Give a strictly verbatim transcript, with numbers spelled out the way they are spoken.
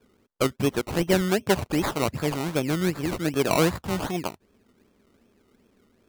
Elle peut être également portée sur la présence d'un anévrisme de l'os confondant.